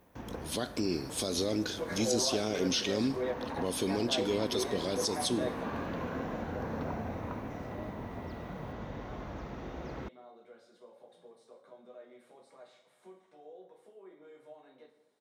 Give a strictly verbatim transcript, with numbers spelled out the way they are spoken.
Wacken versank dieses Jahr im Schlamm, aber für manche gehört das bereits dazu.